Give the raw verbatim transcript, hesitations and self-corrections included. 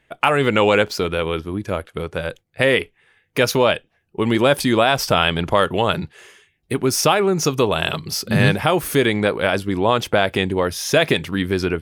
I don't even know what episode that was, but we talked about that. Hey, guess what? When we left you last time in part one, it was Silence of the Lambs. Mm-hmm. And how fitting that as we launch back into our second revisit of